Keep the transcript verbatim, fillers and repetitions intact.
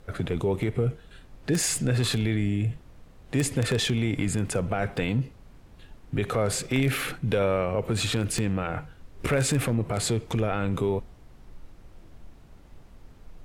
with the goalkeeper. This necessarily, this necessarily isn't a bad thing, because if the opposition team are pressing from a particular angle